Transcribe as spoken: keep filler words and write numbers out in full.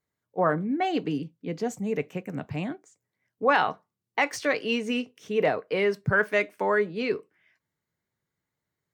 Or maybe you just need a kick in the pants? Well, Extra Easy Keto is perfect for you.